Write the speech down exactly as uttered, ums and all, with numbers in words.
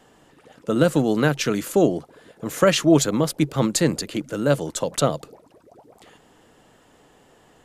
The level will naturally fall, and fresh water must be pumped in to keep the level topped up.